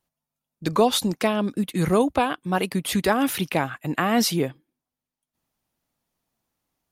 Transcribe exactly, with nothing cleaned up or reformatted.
De gasten kamen út Europa, mar ek út Súd-Afrika en Azië.